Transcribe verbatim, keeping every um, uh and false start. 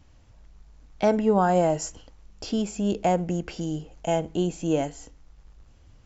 M U I S T C M B P and A C S